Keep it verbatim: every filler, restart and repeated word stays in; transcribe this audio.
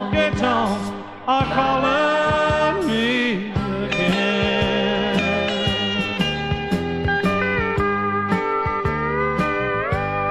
Guitars are calling me again.